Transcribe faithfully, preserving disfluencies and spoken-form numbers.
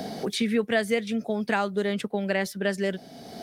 Eu tive o prazer de encontrá-lo durante o Congresso Brasileiro